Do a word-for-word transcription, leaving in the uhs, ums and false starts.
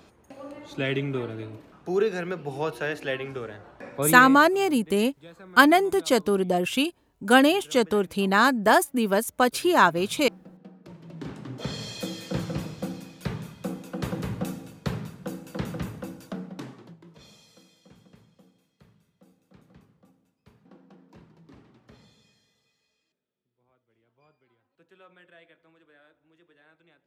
Sliding door है देखो, पूरे घर में बहुत सारे स्लाइडिंग डोर हैं। सामान्य રીતે અનંત ચતુર્દશી ગણેશ ચતુર્થીના દસ દિવસ પછી આવે છે. तो चलो अब मैं ट्राई करता हूँ, मुझे बजाना मुझे बजाना तो नहीं आता.